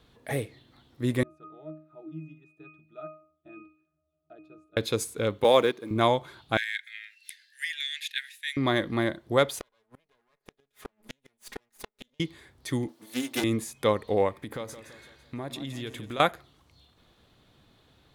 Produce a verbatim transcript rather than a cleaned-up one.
Hey, vegan. How easy is that to plug? And I just I just uh, bought it, and now I um, relaunched everything. My my website to vgains dot org because much easier to plug.